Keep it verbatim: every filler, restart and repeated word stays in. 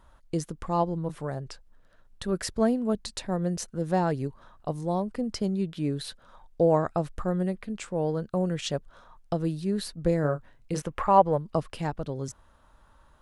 is the problem of rent, to explain what determines the value of long-continued use or of permanent control and ownership of a use bearer is the problem of capitalism.